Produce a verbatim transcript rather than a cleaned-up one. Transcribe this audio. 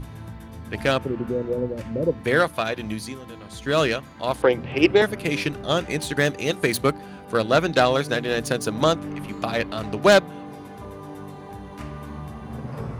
The company began rolling out Meta Verified in New Zealand and Australia, offering paid verification on Instagram and Facebook for eleven dollars and ninety-nine cents a month if you buy it on the web.